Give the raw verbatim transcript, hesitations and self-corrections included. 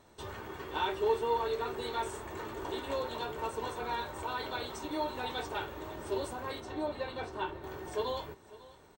あ表情は歪んでいます。にびょうになったその差が、さあ今いちびょうになりました。その差がいちびょうになりました。その